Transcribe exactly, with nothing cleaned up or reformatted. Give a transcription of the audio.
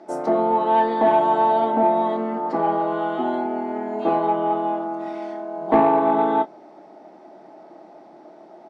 Sto alla montagna.